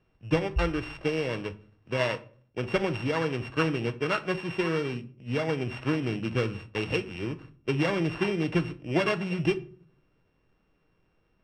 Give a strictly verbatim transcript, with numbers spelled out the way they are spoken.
don't understand that when someone's yelling and screaming, they're not necessarily yelling and screaming because they hate you. They're yelling and screaming because whatever you do,